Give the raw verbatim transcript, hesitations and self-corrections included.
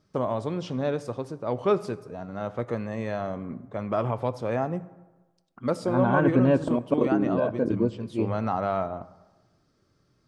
ما اظنش ان هي لسه خلصت او خلصت، يعني انا فاكر ان هي كان بقى لها فتره يعني. بس انا هم عارف بيقولوا ان ان هي سيزون اتنين يعني توينتي اللي اه قتل بينزل من الجزء شينسو فيها. مان على